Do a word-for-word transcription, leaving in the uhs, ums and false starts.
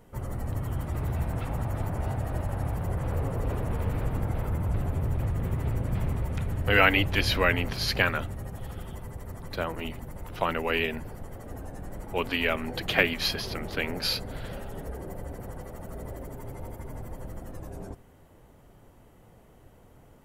Maybe I need this where I need the scanner to help me find a way in. Or the um the cave system things.